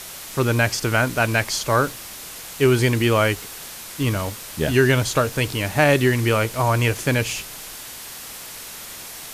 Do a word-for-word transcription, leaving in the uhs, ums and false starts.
for the next event, that next start, it was going to be like, you know, yeah. you're going to start thinking ahead. You're going to be like, oh, I need to finish